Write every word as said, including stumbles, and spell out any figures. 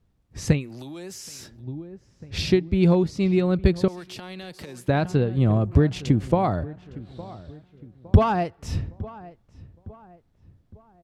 Saint Louis, Saint Louis Saint should be hosting the Olympics over China because that's a you know a bridge too far. But